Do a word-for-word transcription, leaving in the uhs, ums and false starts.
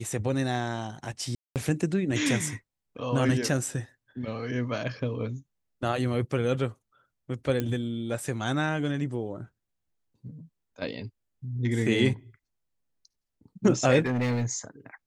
y se ponen a, a chillar al frente tuyo y no hay chance. Oh, no, no hay chance. No, qué baja, weón. No, yo me voy por el otro. Voy por el de la semana con el hipo, weón. Está bien. Yo creo sí. que... No sé, a ver. Tendría que pensarla.